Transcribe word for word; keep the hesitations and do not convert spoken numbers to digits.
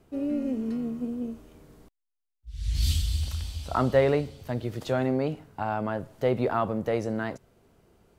So I'm Daly, thank you for joining me. Uh, my debut album, Days and Nights.